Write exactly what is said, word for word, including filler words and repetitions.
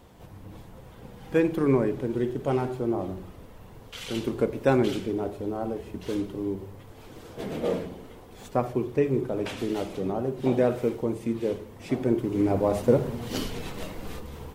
Pentru noi, pentru echipa națională, pentru capitanul echipei naționale și pentru staful tehnic al echipei naționale, cum de altfel consider și pentru dumneavoastră,